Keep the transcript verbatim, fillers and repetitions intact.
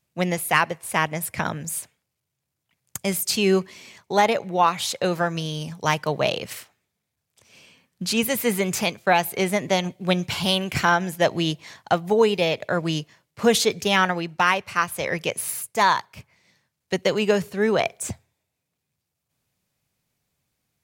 when the Sabbath sadness comes is to let it wash over me like a wave. Jesus' intent for us isn't then when pain comes that we avoid it or we push it down or we bypass it or get stuck, but that we go through it.